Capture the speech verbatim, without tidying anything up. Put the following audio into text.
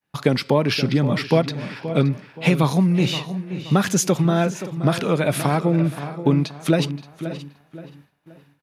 Mach gern Sport, ich studiere mal Sport. Ähm, hey, warum nicht? Macht es doch mal, macht eure Erfahrungen und vielleicht...